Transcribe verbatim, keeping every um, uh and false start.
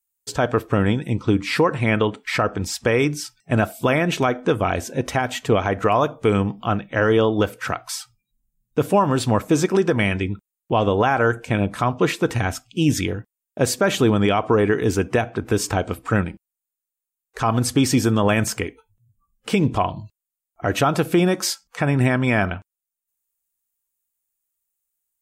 type of pruning includes short-handled, sharpened spades and a flange-like device attached to a hydraulic boom on aerial lift trucks. The former is more physically demanding, while the latter can accomplish the task easier, especially when the operator is adept at this type of pruning. Common species in the landscape: king palm, Argentophoenix cunninghamana.